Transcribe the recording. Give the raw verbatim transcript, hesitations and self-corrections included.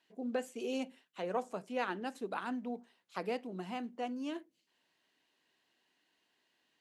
يكون بس إيه هيرفه فيها عن نفسه، يبقى عنده حاجات ومهام تانية